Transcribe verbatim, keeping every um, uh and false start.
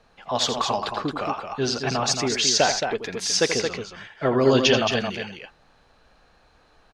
also called Kuka, is an austere sect within Sikhism, a religion of India.